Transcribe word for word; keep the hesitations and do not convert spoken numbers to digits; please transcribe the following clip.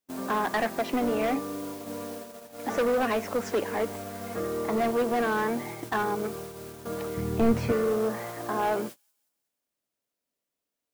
uh, at our freshman year. So we were high school sweethearts, and then we went on um, into um,